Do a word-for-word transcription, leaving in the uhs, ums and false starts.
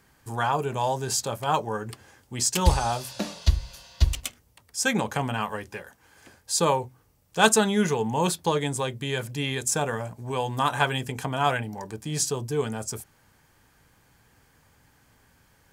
routed all this stuff outward, we still have signal coming out right there. So that's unusual. Most plugins like B F D, et cetera, will not have anything coming out anymore, but these still do, and that's a